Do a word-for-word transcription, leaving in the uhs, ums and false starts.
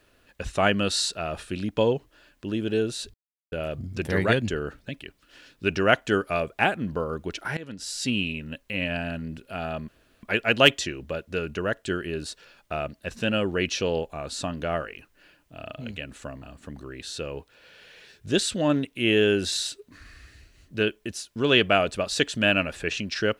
Euthymus uh, Filippo, I believe it is. Uh, the Very director, good. Thank you, the director of Attenberg, which I haven't seen, and um, I, I'd like to, but the director is um, Athena Rachel uh, Sangari, uh, mm. again from uh, from Greece. So this one is the it's really about it's about six men on a fishing trip